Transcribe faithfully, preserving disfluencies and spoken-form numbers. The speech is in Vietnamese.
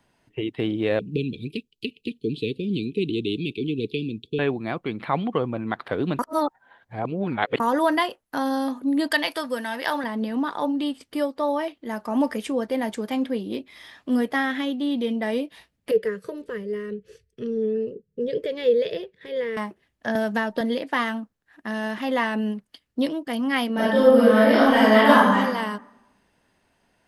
thì thì ờ, bên bạn chắc chắc chắc cũng sẽ có những cái địa điểm mà kiểu như là cho mình thuê quần áo truyền thống rồi mình mặc thử mình Ờ, à, muốn mặc. có luôn đấy. Ờ, như cái nãy tôi vừa nói với ông là nếu mà ông đi Kyoto ấy là có một cái chùa tên là chùa Thanh Thủy ấy. Người ta hay đi đến đấy kể cả không phải là ừm, những cái ngày lễ hay là ờ, vào tuần lễ vàng, ờ, hay là những cái ngày mà tôi vừa nói với ông là lá đỏ hay là